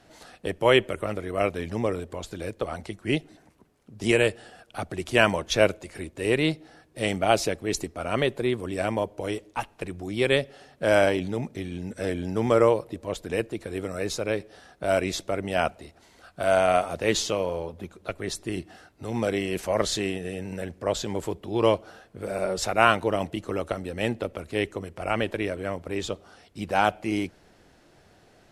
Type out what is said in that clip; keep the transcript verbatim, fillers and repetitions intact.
E poi per quanto riguarda il numero dei posti letto, anche qui dire applichiamo certi criteri e in base a questi parametri vogliamo poi attribuire eh, il, num- il, il numero di posti letti che devono essere eh, risparmiati. Uh, adesso di, da questi numeri forse nel prossimo futuro uh, sarà ancora un piccolo cambiamento perché come parametri abbiamo preso i dati